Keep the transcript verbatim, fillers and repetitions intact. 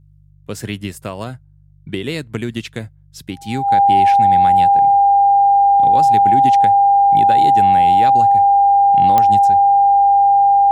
Посреди стола белеет блюдечко с пятью копеечными монетами. Возле блюдечка недоеденное яблоко, ножницы,